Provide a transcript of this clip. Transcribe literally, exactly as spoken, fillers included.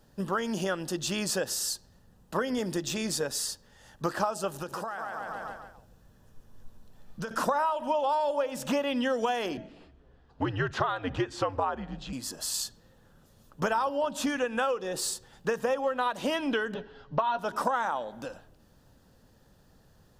Bring him to Jesus. Bring him to Jesus because of the crowd. The crowd will always get in your way when you're trying to get somebody to Jesus. But I want you to notice that they were not hindered by the crowd.